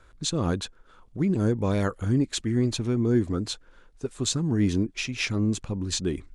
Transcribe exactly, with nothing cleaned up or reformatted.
Besides, we know by our own experience of her movements that for some reason she shuns publicity.